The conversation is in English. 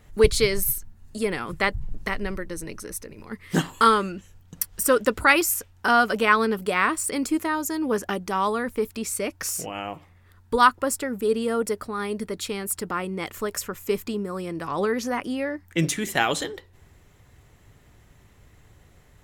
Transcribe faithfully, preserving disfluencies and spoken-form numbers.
which is, you know, that, that number doesn't exist anymore. um, so the price of a gallon of gas in two thousand was one dollar fifty-six. Wow. Blockbuster Video declined the chance to buy Netflix for fifty million dollars that year. In two thousand?